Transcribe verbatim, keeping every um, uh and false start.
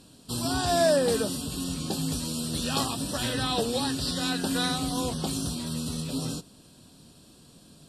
Afraid! You're afraid of what you know.